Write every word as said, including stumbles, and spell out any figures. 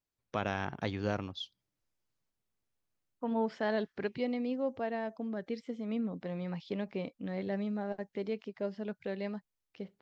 para ayudarnos. Como usar al propio enemigo para combatirse a sí mismo, pero me imagino que no es la misma bacteria que causa los problemas que